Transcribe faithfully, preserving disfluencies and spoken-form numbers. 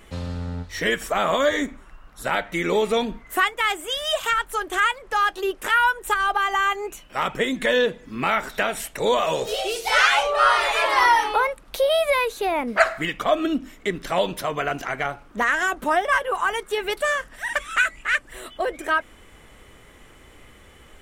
Schiff Ahoi, sagt die Losung. Fantasie, Herz und Hand, dort liegt Traumzauberland. Rapinkel, mach das Tor auf. Die Steinbeute! Und Kieselchen. Willkommen im Traumzauberland, Aga. Na, Rapolda, du olles Gewitter. Und Rap...